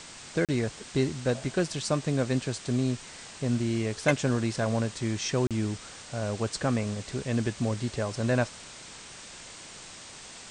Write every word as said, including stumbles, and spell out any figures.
thirtieth, but because there's something of interest to me in the extension release, I wanted to show you uh, what's coming to in a bit more details. And then I've